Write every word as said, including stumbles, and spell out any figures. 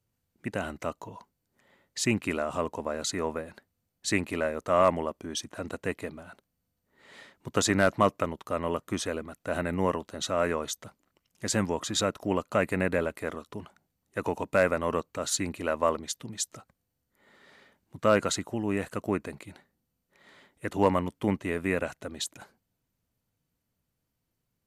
Mitä hän takoo? Sinkilää Halko vajasi oveen. Sinkilää, jota aamulla pyysit häntä tekemään. Mutta sinä et malttanutkaan olla kyselemättä hänen nuoruutensa ajoista, ja sen vuoksi sait kuulla kaiken edellä kerrotun, ja koko päivän odottaa Sinkilän valmistumista. Mutta aikasi kului ehkä kuitenkin. Et huomannut tuntien vierähtämistä.